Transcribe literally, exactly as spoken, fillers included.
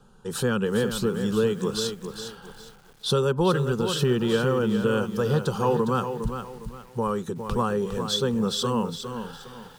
They found him absolutely legless. So they brought him to the studio, and uh, they had to hold him up while he could play and sing the song.